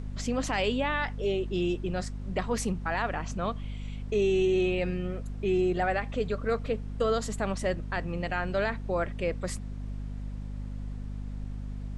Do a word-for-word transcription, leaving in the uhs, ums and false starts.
pusimos a ella y, y, y nos dejó sin palabras, ¿no? Y, y la verdad es que yo creo que todos estamos admirándola porque pues